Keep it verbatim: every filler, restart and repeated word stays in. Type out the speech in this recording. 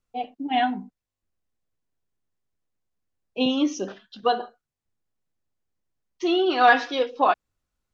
É com ela. Isso. Tipo, sim, eu acho que